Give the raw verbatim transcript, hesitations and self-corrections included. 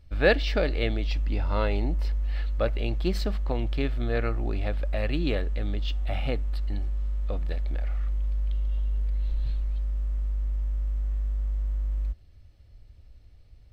virtual image behind, but in case of concave mirror we have a real image ahead in, of that mirror.